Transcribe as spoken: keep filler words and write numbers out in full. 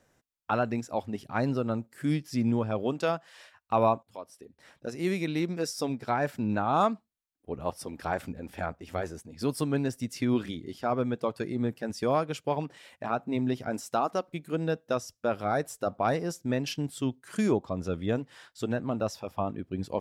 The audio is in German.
allerdings auch nicht ein, sondern kühlt sie nur herunter, aber trotzdem. Das ewige Leben ist zum Greifen nah oder auch zum Greifen entfernt, ich weiß es nicht. So zumindest die Theorie. Ich habe mit Doktor Emil Kensiora gesprochen. Er hat nämlich ein Startup gegründet, das bereits dabei ist, Menschen zu kryokonservieren. So nennt man das Verfahren übrigens